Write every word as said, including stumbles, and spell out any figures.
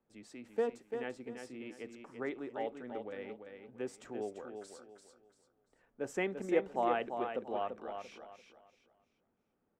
you see fit, and as you can see, it's greatly altering the way this tool works. The same can be applied with the blob brush.